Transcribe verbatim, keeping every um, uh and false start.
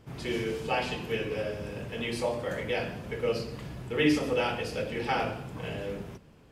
to flash it with uh, a new software again, because the reason for that is that you have uh,